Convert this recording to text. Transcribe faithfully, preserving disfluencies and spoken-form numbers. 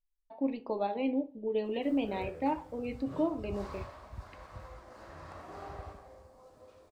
irakurriko bagenu, gure ulermena eta hobetuko genuke.